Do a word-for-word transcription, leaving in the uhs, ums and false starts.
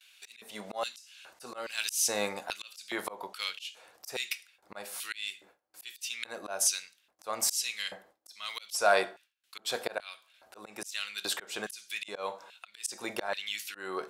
And if you want to learn how to sing, I'd love to be your vocal coach. Take my free fifteen minute lesson. It's on Singer. It's my website. Go check it out. The link is down in the description. It's a video. I'm basically guiding you through